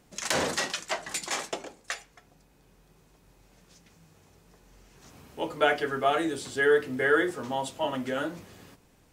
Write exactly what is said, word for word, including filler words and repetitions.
Welcome back, everybody. This is Eric and Barry from Moss Pawn and Gun.